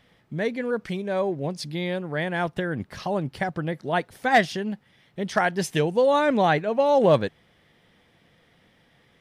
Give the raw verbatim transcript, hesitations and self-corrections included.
Megan Rapinoe once again ran out there in Colin Kaepernick-like fashion and tried to steal the limelight of all of it.